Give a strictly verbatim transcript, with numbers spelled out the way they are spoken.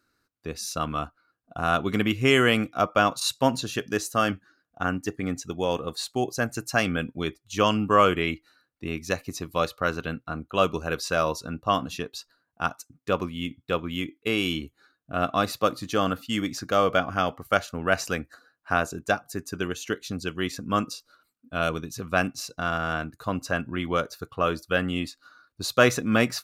this summer. Uh, we're going to be hearing about sponsorship this time and dipping into the world of sports entertainment with John Brodie, the Executive Vice President and Global Head of Sales and Partnerships at W W E. Uh, I spoke to John a few weeks ago about how professional wrestling has adapted to the restrictions of recent months uh, with its events and content reworked for closed venues. The space it makes